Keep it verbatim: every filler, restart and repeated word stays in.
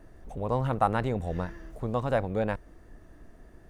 ผมก็ต้องทำตามหน้าที่ของผมอะคุณต้องเข้าใจผมด้วยนะ